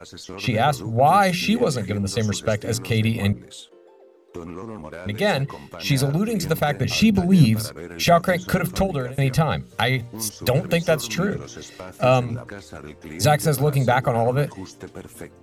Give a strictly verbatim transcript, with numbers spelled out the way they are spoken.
She asked why she wasn't given the same respect as Katie and And again, she's alluding to the fact that she believes Xiao Crank could have told her at any time. I don't think that's true. Um, Zach says, looking back on all of it,